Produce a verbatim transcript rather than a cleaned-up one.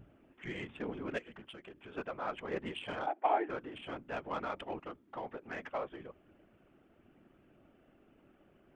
Puis, au niveau de l'agriculture qui est le plus de dommages, il y a des champs à paille, là, des champs d'avoine, entre autres, là, complètement écrasés. Là.